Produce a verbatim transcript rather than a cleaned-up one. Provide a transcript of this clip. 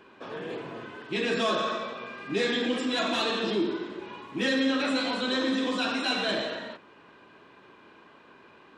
Il y a des autres. Néhémie continue à parler toujours. Néhémie, dans la verset onze, Néhémie dit comme ça, qui t'a fait?